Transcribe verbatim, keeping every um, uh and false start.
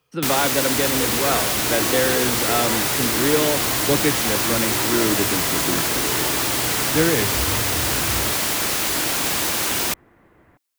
The vibe that I'm getting as well, that there is um, some real bookishness running through this institution. There is.